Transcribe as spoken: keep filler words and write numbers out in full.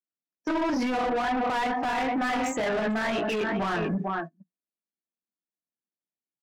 two zero one five five nine seven nine eight one.